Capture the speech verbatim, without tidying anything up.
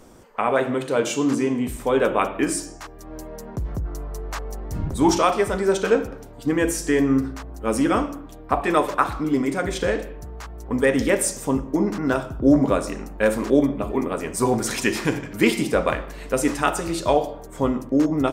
Aber ich möchte halt schon sehen, wie voll der Bad ist. So starte ich jetzt an dieser Stelle. Ich nehme jetzt den Rasierer, habe den auf acht Millimeter gestellt und werde jetzt von unten nach oben rasieren. Äh, von oben nach unten rasieren. So rum ist richtig. Wichtig dabei, dass ihr tatsächlich auch von oben nach